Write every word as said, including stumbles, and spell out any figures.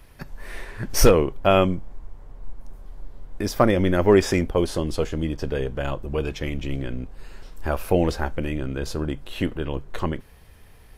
So, um, it's funny, I mean, I've already seen posts on social media today about the weather changing and how fall is happening, and there's a really cute little comic